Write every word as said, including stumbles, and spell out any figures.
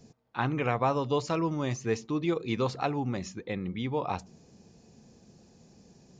Han grabado dos álbumes de estudio y dos álbumes en vivo hasta